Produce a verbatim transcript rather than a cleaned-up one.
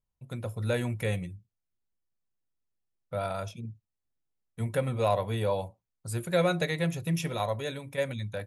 ممكن تاخد لها يوم كامل. فعشان يوم كامل بالعربيه اه. بس الفكره بقى انت كده كده مش هتمشي بالعربيه اليوم كامل انت.